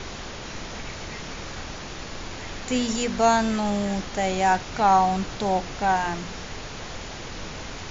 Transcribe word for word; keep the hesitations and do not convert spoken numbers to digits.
Ты ебанутая аккаунт okko